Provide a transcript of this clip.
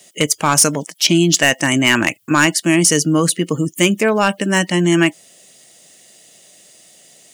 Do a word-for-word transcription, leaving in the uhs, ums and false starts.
it's possible to change that dynamic. My experience is most people who think they're locked in that dynamic